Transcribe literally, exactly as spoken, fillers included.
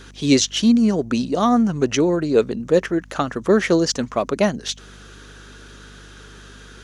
He is genial beyond the majority of inveterate controversialists and propagandists.